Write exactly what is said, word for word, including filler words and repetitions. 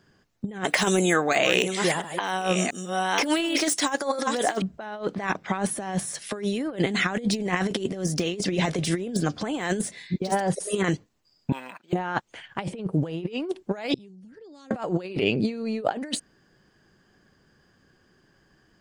not coming your way. Yeah. Um, can we just talk a little bit about that process for you, and, and how did you navigate those days where you had the dreams and the plans? Yes. Just, man. Yeah. I think waiting, right? You learn a lot about waiting. You, you understand